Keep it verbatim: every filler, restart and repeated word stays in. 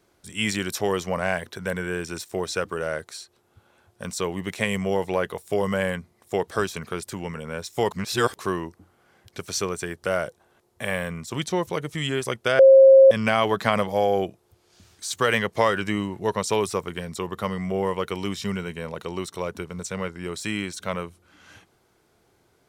It's easier to tour as one act than it is as four separate acts. And so we became more of like a four-man, four-person, because two women in there. It's four crew to facilitate that. And so we toured for like a few years like that. And now we're kind of all spreading apart to do work on solo stuff again. So we're becoming more of like a loose unit again, like a loose collective. In the same way that the O C is kind of